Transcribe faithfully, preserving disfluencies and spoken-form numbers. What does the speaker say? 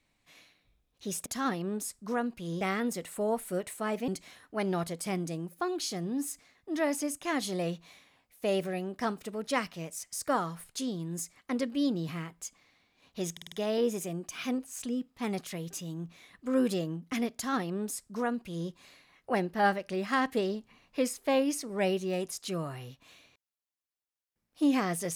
He's times grumpy, stands at four foot five and, when not attending functions, dresses casually, favouring comfortable jackets, scarf, jeans, and a beanie hat. His gaze is intensely penetrating, brooding, and at times grumpy. When perfectly happy, his face radiates joy. He has a